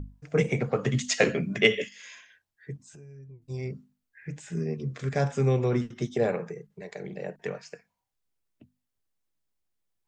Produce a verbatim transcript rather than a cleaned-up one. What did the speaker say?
プレイができちゃうんで、普通に、普通に部活のノリ的なので、なんかみんなやってましたよ。